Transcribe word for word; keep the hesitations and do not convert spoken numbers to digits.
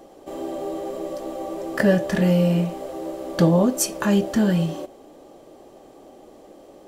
către toți ai tăi.